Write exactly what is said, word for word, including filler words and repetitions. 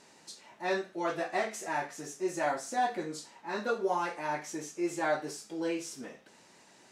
and or the x-axis is our seconds, and the y-axis is our displacement.